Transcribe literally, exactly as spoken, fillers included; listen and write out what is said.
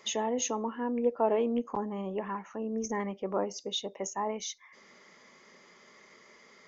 شوهر شما هم یه کارایی میکنه یا حرفایی میزنه که باعث بشه پسرش